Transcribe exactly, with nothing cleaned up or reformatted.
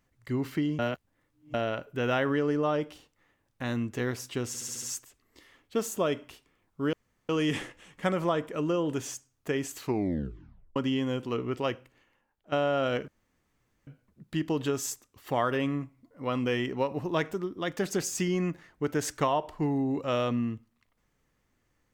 goofy uh, uh, that I really like, and there's just just like really, really kind of like a little distasteful comedy in it with like uh, people just farting when they well, like the, like there's a scene with this cop who um,